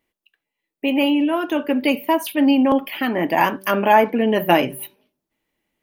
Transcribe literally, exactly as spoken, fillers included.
Bu'n aelod o Gymdeithas Frenhinol Canada am rai blynyddoedd.